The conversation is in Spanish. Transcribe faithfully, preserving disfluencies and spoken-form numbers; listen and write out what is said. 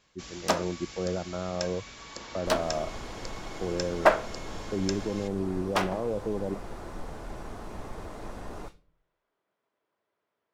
si tener algún tipo de ganado para poder seguir con el ganado y asegurar